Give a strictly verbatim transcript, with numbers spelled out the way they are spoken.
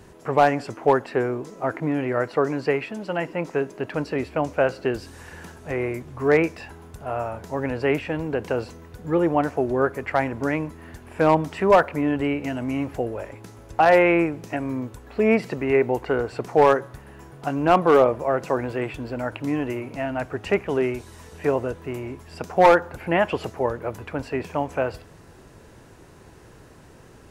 providing support to our community arts organizations, and I think that the Twin Cities Film Fest is a great uh, organization that does really wonderful work at trying to bring film to our community in a meaningful way. I am pleased to be able to support a number of arts organizations in our community, and I particularly feel that the support, the financial support of the Twin Cities Film Fest